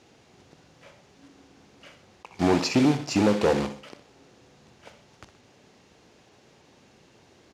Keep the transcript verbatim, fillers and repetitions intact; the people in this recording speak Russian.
мультфильм тима тома.